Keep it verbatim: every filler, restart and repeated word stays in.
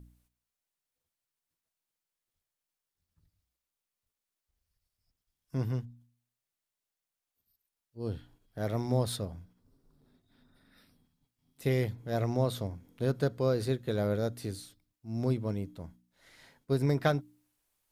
Ujú. Uy, hermoso. Sí, hermoso. Yo te puedo decir que la verdad sí es muy bonito. Pues me encanta.